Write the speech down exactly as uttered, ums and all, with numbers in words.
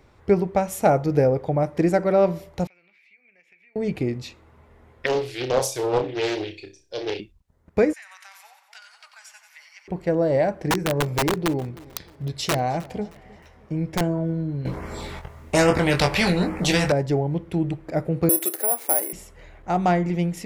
pelo passado dela como atriz. Agora ela tá fazendo filme, né? Você viu Wicked? Eu vi, nossa, eu amei Wicked. Amei. Pois é, ela tá voltando com essa veia, porque ela é atriz, né? Ela veio do, do teatro. Então, ela pra mim é top um. De verdade, eu amo tudo, acompanho tudo que ela faz. A Miley vem em